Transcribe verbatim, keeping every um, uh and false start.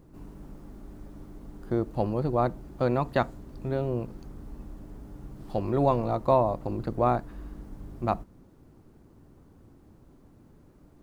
คือผมรู้สึกว่าเออนอกจากเรื่องผมร่วงแล้วก็ผมรู้สึกว่าแบบ